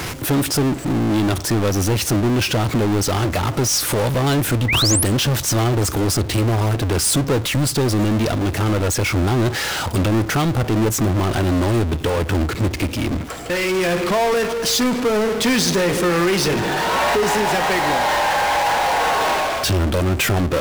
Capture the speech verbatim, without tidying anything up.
fünfzehn, je nach Zielweise sechzehn Bundesstaaten der U S A gab es Vorwahlen für die Präsidentschaftswahl. Das große Thema heute, der Super Tuesday, so nennen die Amerikaner das ja schon lange. Und Donald Trump hat dem jetzt nochmal eine neue Bedeutung mitgegeben. They uh, call it Super Tuesday for a reason. This is a big one. Donald Trump